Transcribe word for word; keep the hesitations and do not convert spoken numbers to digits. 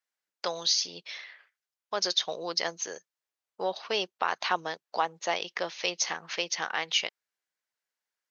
东西或者宠物这样子，我会把它们关在一个非常非常安全